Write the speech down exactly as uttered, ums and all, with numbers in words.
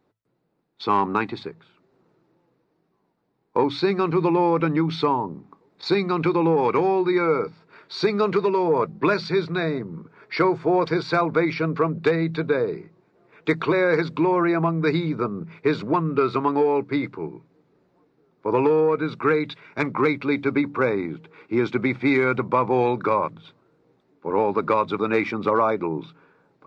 Psalm ninety-six. O sing unto the Lord a new song. Sing unto the Lord, all the earth. Sing unto the Lord, bless his name. Show forth his salvation from day to day. Declare his glory among the heathen, his wonders among all people. For the Lord is great and greatly to be praised. He is to be feared above all gods. For all the gods of the nations are idols,